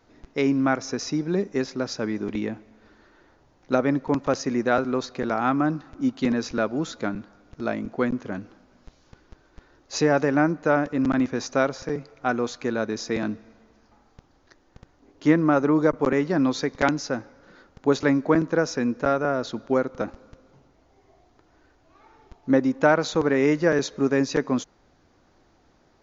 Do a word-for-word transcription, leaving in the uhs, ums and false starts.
e inmarcesible es la sabiduría. La ven con facilidad los que la aman, y quienes la buscan, la encuentran. Se adelanta en manifestarse a los que la desean. Quien madruga por ella no se cansa, pues la encuentra sentada a su puerta. Meditar sobre ella es prudencia con